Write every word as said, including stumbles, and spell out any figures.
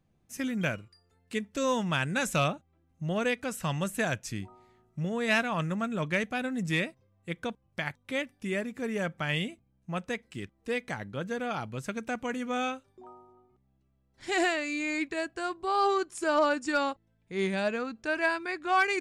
Cylinder किंतु मानस मोर एक समस्या अच्छी मु यार अनुमान लगाई पारुनी जे एक पैकेट तैयारी करिया पाई मते केते कागजर आवश्यकता पड़िबो। एटा तो बहुत सहज एहार उत्तर आमे गणित